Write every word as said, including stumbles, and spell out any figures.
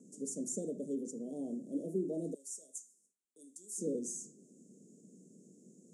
with some set of behaviors of our own, and every one of those sets induces